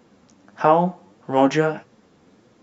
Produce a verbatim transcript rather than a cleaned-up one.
Hal, Roger